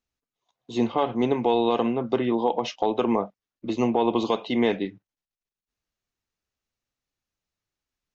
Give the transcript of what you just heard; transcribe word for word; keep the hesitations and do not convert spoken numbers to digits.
Зинһар, минем балаларымны бер елга ач калдырма, безнең балыбызга тимә, - ди.